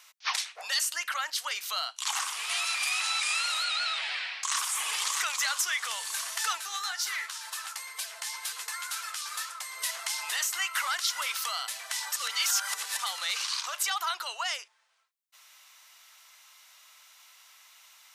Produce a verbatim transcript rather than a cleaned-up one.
Nestle Crunch Wafer 更加脆口，更多乐趣。Nestle Crunch Wafer 最你喜草莓和焦糖口味。